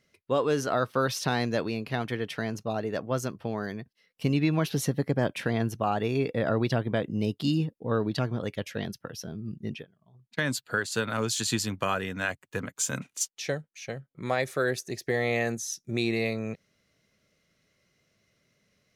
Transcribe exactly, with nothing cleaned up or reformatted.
What was our first time that we encountered a trans body that wasn't porn? Can you be more specific about trans body? Are we talking about naked, or are we talking about like a trans person in general? Trans person. I was just using body in the academic sense. Sure, sure. My first experience meeting